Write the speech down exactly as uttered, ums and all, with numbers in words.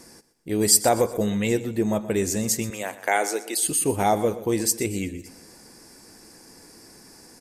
Eu estava com medo de uma presença em minha casa que sussurrava coisas terríveis.